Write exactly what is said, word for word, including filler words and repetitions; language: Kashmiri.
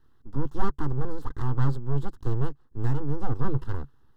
भूतिया पद्मिनी आवाज बूझत के में नरम नींद रोम खड़ा